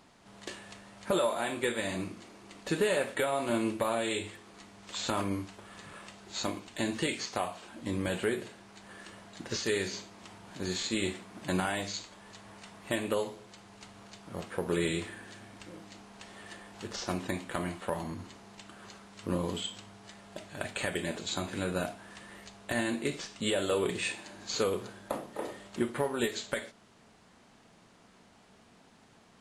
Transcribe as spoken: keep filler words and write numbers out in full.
Hello, I'm Gavin. Today I've gone and buy some some antique stuff in Madrid. This is, as you see, a nice handle, or probably it's something coming from, who knows, a cabinet or something like that, and it's yellowish, so you probably expect